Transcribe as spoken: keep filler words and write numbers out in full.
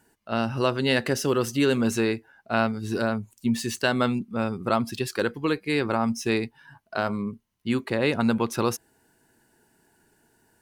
hlavně jaké jsou rozdíly mezi tím systémem v rámci České republiky, v rámci U K, anebo celosvětově.